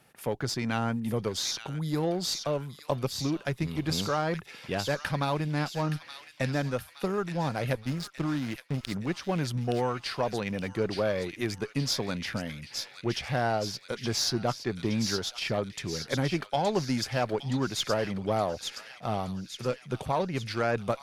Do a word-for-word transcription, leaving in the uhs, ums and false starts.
focusing on, you know, those squeals of, of the flute, I think mm-hmm. you described, yeah. that come out in that one. And then the third one, I had these three thinking, which one is more troubling in a good way, is the Insulin Train, which has this seductive, dangerous chug to it. And I think all of these have what you were describing well, um, the, the quality of dread, but